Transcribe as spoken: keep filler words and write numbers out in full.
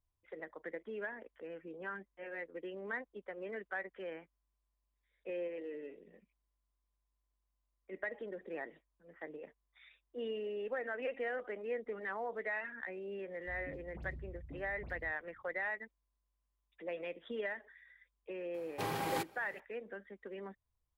la cooperativa, que es Viñón, Sever, Brinkmann, y también el parque, el, el parque industrial, donde salía. Y bueno, había quedado pendiente una obra ahí en el, en el parque industrial para mejorar la energía eh, del parque, entonces tuvimos